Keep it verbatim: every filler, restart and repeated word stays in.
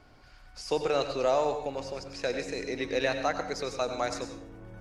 sobrenatural, como eu sou um especialista, ele, ele ataca pessoas que sabem mais sobre